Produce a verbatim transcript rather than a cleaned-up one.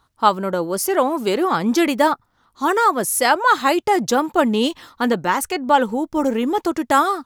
அவனோட உசரம் வெறும் அஞ்சடி தான், ஆனா அவன் செம ஹைட்டா ஜம்ப் பண்ணி அந்த பாஸ்கெட்பால் ஹூப்போட ரிம்ம தொட்டுட்டான்.